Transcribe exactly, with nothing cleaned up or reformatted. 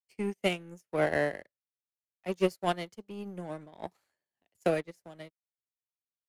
two things were I just wanted to be normal. So I just wanted